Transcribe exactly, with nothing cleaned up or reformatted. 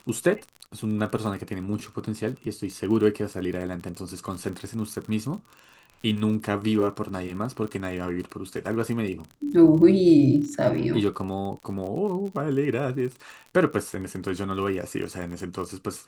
usted es una persona que tiene mucho potencial y estoy seguro de que va a salir adelante. Entonces concéntrese en usted mismo y nunca viva por nadie más porque nadie va a vivir por usted. Algo así me dijo. Uy, sabio. Y yo como, como, oh, vale, gracias. Pero pues en ese entonces yo no lo veía así. O sea, en ese entonces pues